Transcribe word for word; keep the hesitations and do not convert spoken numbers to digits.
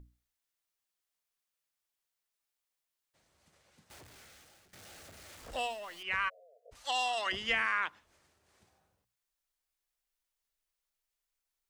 Oh ja! Oh ja!